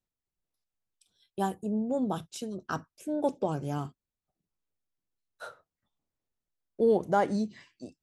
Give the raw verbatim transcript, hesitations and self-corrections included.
야, 잇몸 맞추는 아픈 것도 아니야. 어, 나 이, 이,